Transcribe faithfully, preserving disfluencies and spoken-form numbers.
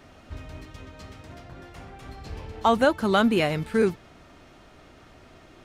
Although Colombia improved